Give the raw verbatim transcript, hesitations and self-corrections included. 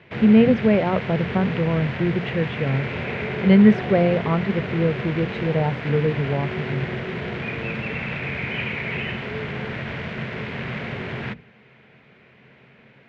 He made his way out by the front door and through the churchyard, and in this way onto the field through which he had asked Lily to walk with him.